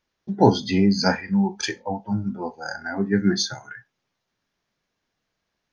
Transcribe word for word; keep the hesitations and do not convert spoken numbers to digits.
Později zahynul při automobilové nehodě v Missouri.